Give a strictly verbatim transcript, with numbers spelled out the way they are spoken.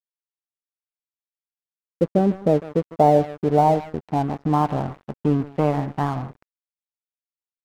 Defense says this bias belies the channel's motto of being fair and balanced.